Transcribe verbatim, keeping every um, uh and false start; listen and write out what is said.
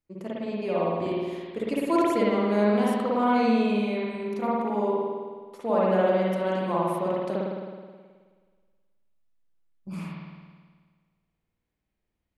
In termini di hobby, perché forse non non esco mai, mhmm, troppo fuori dalla mia zona di comfort.